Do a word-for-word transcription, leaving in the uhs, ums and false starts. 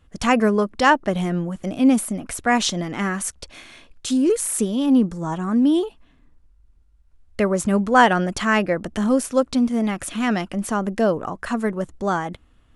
The tiger looked up at him with an innocent expression and asked, "Do you see any blood on me?" There was no blood on the tiger, but the host looked into the next hammock and saw the goat all covered with blood.